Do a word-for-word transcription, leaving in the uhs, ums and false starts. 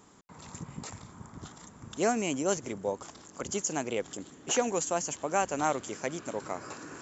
Дело умеет делать грибок, крутиться на гребке. Еще могу вставать со шпагата на руки и ходить на руках.